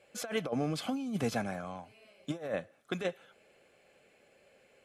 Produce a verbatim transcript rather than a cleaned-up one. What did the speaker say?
살이 넘으면 성인이 되잖아요. 예. 근데